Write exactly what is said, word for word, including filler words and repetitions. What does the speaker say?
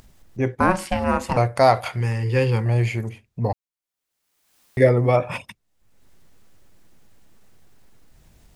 Depuis Ah, ça caque, mais j'ai jamais joué. Bon, également.